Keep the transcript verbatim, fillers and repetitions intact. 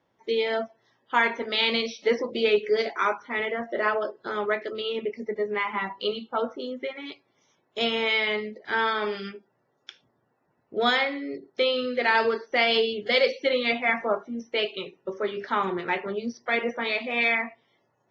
expensive, hard to manage, this would be a good alternative that I would uh, recommend because it does not have any proteins in it. And um, one thing that I would say, let it sit in your hair for a few seconds before you comb it. Like when you spray this on your hair,